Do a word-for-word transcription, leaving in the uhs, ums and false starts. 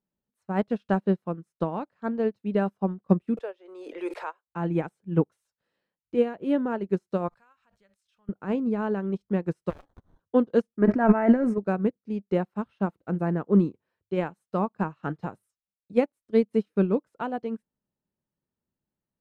Zweite Staffel von Stalk handelt wieder vom Computergenie Luca alias Lux. Der ehemalige Stalker hat jetzt schon ein Jahr lang nicht mehr gestalkt und ist mittlerweile sogar Mitglied der Fachschaft an seiner Uni, der Stalker Hunters. Jetzt dreht sich für Lux allerdings